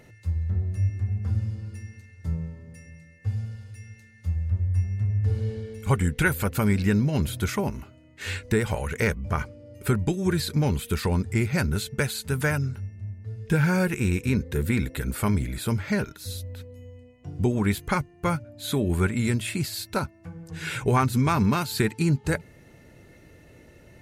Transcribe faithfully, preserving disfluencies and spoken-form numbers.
Har du träffat familjen Monstersson? Det har Ebba, för Boris Monstersson är hennes bästa vän. Det här är inte vilken familj som helst. Boris pappa sover i en kista och hans mamma ser inte